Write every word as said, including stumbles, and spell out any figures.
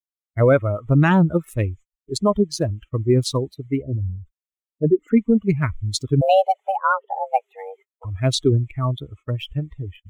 However, the man of faith is not exempt from the assaults of the enemy, and it frequently happens that immediately after a victory one has to encounter a fresh temptation.